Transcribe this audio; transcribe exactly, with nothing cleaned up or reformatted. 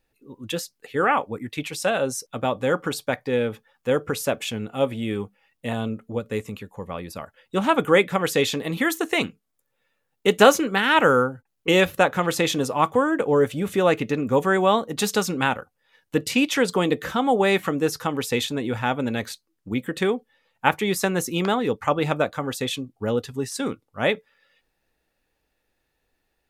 just hear out what your teacher says about their perspective, their perception of you, and what they think your core values are. You'll have a great conversation. And here's the thing. It doesn't matter if that conversation is awkward or if you feel like it didn't go very well. It just doesn't matter. The teacher is going to come away from this conversation that you have in the next week or two. After you send this email, you'll probably have that conversation relatively soon, right?